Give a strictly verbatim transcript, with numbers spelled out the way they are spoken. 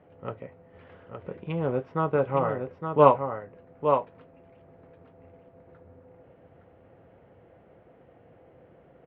Okay. okay. But yeah, that's not that hard. Yeah, that's not well, that hard. Well.